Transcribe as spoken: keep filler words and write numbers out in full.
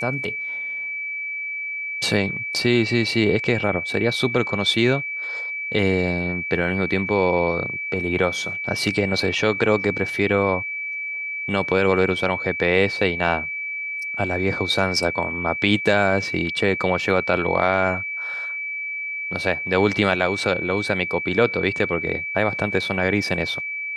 bastante. Sí, sí, sí, sí, es que es raro. Sería súper conocido, eh, pero al mismo tiempo peligroso. Así que no sé, yo creo que prefiero no poder volver a usar un G P S y nada, a la vieja usanza con mapitas y che, cómo llego a tal lugar. No sé, de última la uso, lo usa mi copiloto, ¿viste? Porque hay bastante zona gris en eso.